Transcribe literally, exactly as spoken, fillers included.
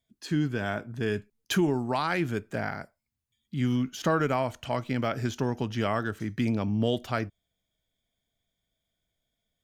to that, that to arrive at that, you started off talking about historical geography being a multi